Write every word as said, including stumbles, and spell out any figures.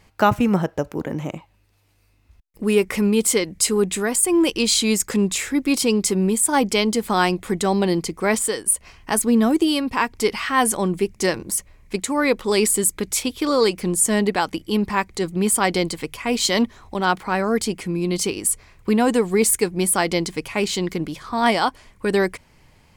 काफ़ी महत्वपूर्ण है. We are committed to addressing the issues contributing to misidentifying predominant aggressors, as we know the impact it has on victims. Victoria Police is particularly concerned about the impact of misidentification on our priority communities. We know the risk of misidentification can be higher where there are